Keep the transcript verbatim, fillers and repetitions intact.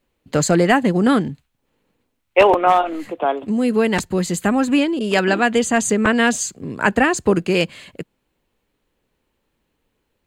Soledad, egunon. Egunon, ¿qué tal? Muy buenas, pues estamos bien y hablaba de esas semanas atrás porque